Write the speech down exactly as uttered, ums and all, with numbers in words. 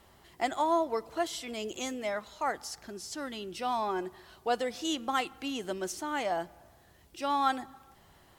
And all were questioning in their hearts concerning John, whether he might be the Messiah. John